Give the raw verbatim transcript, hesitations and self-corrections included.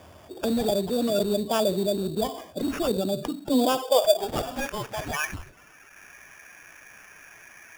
e nella regione orientale della Libia risiedono tuttora poche persone.